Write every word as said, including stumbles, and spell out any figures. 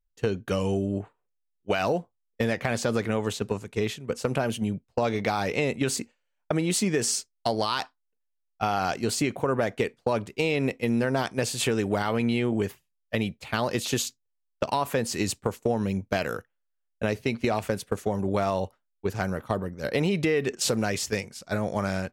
to go well. And that kind of sounds like an oversimplification, but sometimes when you plug a guy in, you'll see, I mean, you see this a lot. Uh, you'll see a quarterback get plugged in and they're not necessarily wowing you with any talent. It's just the offense is performing better. And I think the offense performed well with Heinrich Haarberg there. And he did some nice things. I don't want to